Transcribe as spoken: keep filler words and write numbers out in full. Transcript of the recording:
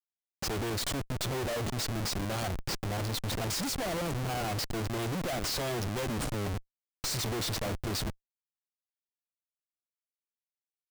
So there's two told out here to make some Nas. And I just was like, this is why I like Nas, because man, he got songs ready for situations like this.